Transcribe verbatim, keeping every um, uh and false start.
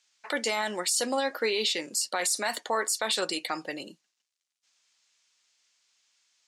Dapper Dan were similar creations by Smethport Specialty Company.